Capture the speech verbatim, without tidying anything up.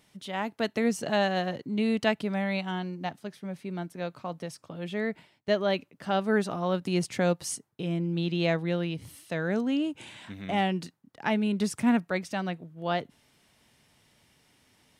Jack, but there's a new documentary on Netflix from a few months ago called Disclosure that like covers all of these tropes in media really thoroughly. Mm-hmm. And I mean, just kind of breaks down like what